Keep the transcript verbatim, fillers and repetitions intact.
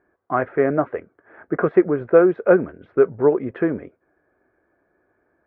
I fear nothing, because it was those omens that brought you to me.